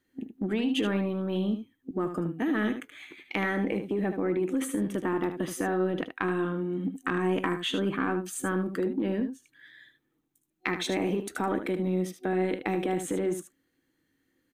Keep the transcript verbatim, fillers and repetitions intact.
rejoining me, welcome back. And if you have already listened to that episode, um, I actually have some good news. Actually, I hate to call it good news, but I guess it is